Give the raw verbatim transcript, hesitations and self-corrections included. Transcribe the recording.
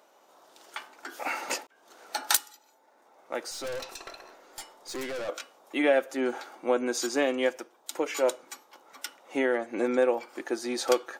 like so. So you gotta, you have to, when this is in, you have to push up here in the middle because these hook